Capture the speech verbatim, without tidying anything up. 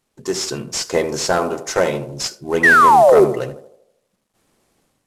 the distance came the sound of trains ringing and grumbling.